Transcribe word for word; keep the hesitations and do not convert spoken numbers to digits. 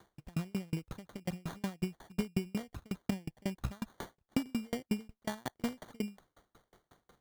parallèle, le préfet de région a décidé de mettre fin au contrat qui liait l'État et Célis.